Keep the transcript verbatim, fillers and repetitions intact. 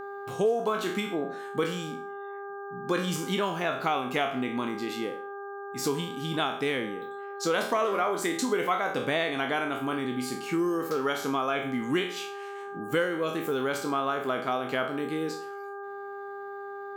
whole bunch of people, but he, but he's he don't have Colin Kaepernick money just yet. So he he not there yet. So that's probably what I would say too. But if I got the bag and I got enough money to be secure for the rest of my life and be rich, very wealthy for the rest of my life, like Colin Kaepernick is,